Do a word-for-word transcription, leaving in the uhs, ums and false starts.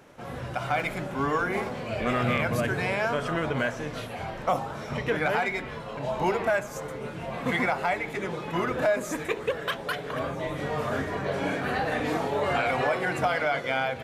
The Heineken Brewery in no, no, no, Amsterdam. Like, don't you remember the message? Oh, drinking a Heineken in Budapest. Drinking a Heineken in Budapest. I don't know what you're talking about, guy.